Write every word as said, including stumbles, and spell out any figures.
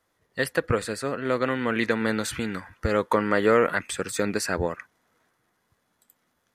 Este proceso logra un molido menos fino, pero con mayor absorción de sabor.